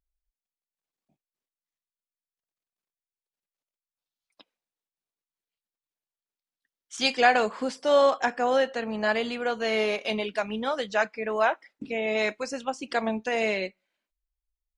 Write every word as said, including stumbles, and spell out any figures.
Sí, claro, justo acabo de terminar el libro de En el camino de Jack Kerouac, que pues es básicamente